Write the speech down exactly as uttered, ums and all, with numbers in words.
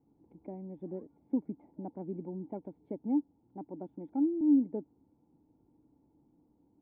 Klikajmy, żeby sufit naprawili, bo mi cały czas cieknie na podaż mieszkań. Nigdy